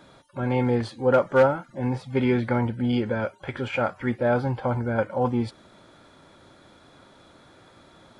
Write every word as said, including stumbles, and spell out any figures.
My name is What Up Brah, and this video is going to be about Pixelshot three thousand, talking about all these